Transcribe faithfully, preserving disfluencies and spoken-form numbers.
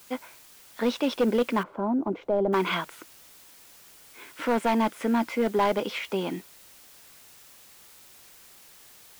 richte ich den Blick nach vorn und stähle mein Herz. Vor seiner Zimmertür bleibe ich stehen.